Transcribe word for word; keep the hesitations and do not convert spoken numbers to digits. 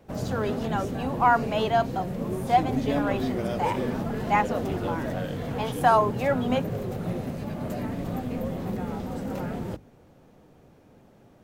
You know, you are made up of seven generations back. That's what we've learned. And so you're mixed.